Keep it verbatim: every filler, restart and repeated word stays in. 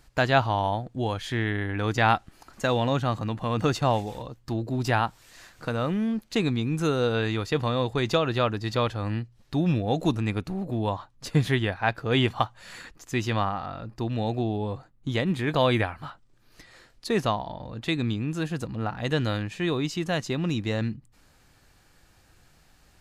大家好，我是刘佳，在网络上很多朋友都叫我独孤家，可能这个名字有些朋友会叫着叫着就叫成毒蘑菇的那个独孤啊，其实也还可以吧，最起码毒蘑菇颜值高一点嘛。最早这个名字是怎么来的呢？是有一期在节目里边